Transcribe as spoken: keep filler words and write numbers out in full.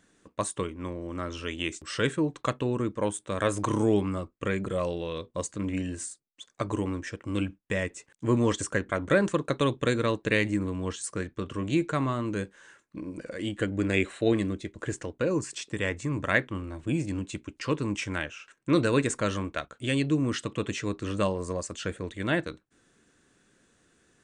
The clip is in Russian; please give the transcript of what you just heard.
Постой, ну у нас же есть Шеффилд, который просто разгромно проиграл Астон Вилле с огромным счетом ноль пять. Вы можете сказать про Брентфорд, который проиграл три один, вы можете сказать про другие команды. И как бы на их фоне, ну типа Кристал Пэлас четыре один, Брайтон на выезде, ну типа, что ты начинаешь? Ну давайте скажем так. Я не думаю, что кто-то чего-то ждал за вас от Шеффилд Юнайтед.